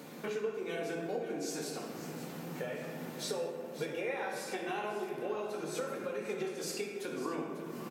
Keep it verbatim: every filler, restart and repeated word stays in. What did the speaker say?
What you're looking at is an open system. Okay? So the gas can not only boil to the surface, but it can just escape to the room.